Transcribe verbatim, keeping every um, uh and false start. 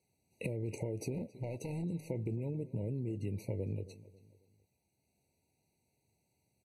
Er wird heute weiterhin in Verbindung mit neuen Medien verwendet.